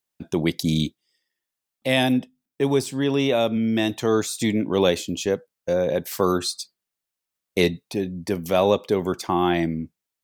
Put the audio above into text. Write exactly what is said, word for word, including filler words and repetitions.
the wiki. And it was really a mentor-student relationship uh, at first. It uh, developed over time